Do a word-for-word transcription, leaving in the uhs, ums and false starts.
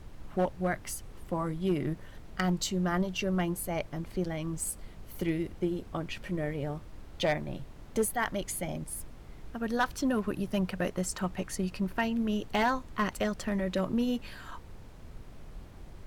what works for you and to manage your mindset and feelings through the entrepreneurial journey. Does that make sense? I would love to know what you think about this topic, so you can find me Elle at elle turner dot me